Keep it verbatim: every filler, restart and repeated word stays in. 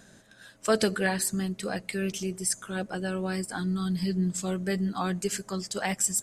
Photographs meant to accurately describe otherwise unknown, hidden, forbidden, or difficult to access